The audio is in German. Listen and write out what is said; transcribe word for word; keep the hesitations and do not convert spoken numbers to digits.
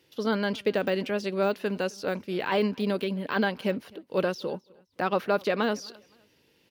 sondern später bei den Jurassic World Filmen, dass irgendwie ein Dino gegen den anderen kämpft oder so. Darauf läuft ja immer das